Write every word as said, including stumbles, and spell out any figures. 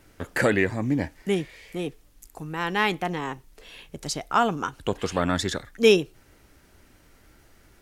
Rakkailijahan minä. Niin, niin. Kun mä näin tänään, että se Alma... Tottosvainaan sisar. Niin.